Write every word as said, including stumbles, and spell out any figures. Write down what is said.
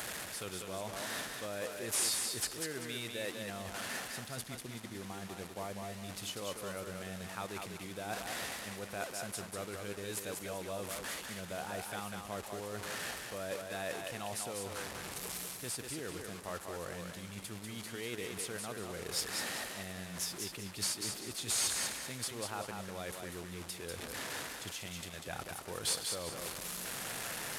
episode as well. But it's it's clear to me that, you know, sometimes people need to be reminded of why men need to show up for other men and how they can do that and what that sense of brotherhood is that we all love, you know, that I found in parkour, but that can also disappear within parkour, and you need to recreate it in certain other ways. And it can just, it, it's just, things will happen in your life where you'll need to, to change and adapt, of course. So